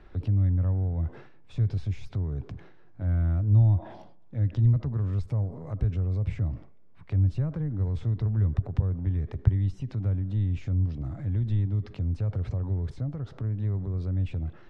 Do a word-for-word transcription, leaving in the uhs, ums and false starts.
кино и мирового, все это существует. Но кинематограф же стал, опять же, разобщен. В кинотеатре голосуют рублем, покупают билеты. Привезти туда людей еще нужно. Люди идут в кинотеатры в торговых центрах, справедливо было замечено.